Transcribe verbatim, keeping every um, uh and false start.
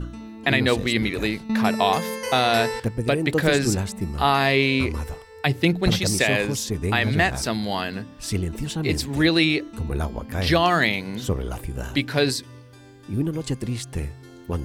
And I know we immediately cut off, uh, but because I, I think when she says, I met someone, it's really jarring because